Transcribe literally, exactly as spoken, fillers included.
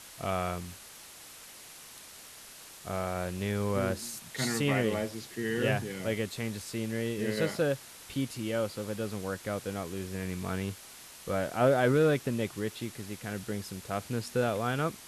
um, uh, new uh, kind of scenery. Revitalize his career. Yeah, yeah, like a change of scenery. Yeah, it's yeah. just a P T O, so if it doesn't work out, they're not losing any money. But I, I really like the Nick Ritchie because he kind of brings some toughness to that lineup.